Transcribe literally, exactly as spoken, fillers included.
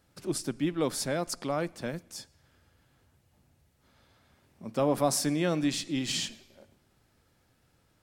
aus der Bibel aufs Herz gelegt hat. Und das, was faszinierend ist, ist,